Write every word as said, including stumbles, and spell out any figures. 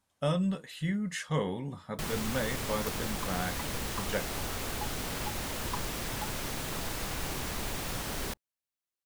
An huge hole had been made by the impact projectile.